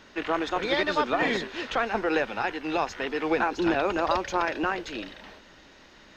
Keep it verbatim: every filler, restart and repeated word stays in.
They promised not to forget his advice. Try number eleven. I didn't lost. Maybe it'll win uh, this time. No, no, I'll try nineteen.